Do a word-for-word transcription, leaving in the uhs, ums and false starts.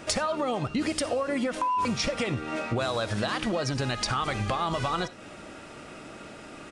Hotel room. You get to order your f***ing chicken. Well, if that wasn't an atomic bomb of honest...